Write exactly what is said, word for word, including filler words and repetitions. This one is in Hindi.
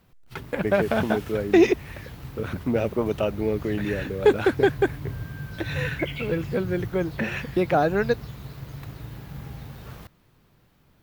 देखिए तुम्हें तो आई तो मैं आपको बता दूंगा कोई नहीं आने वाला। बिल्कुल बिल्कुल, ये कानून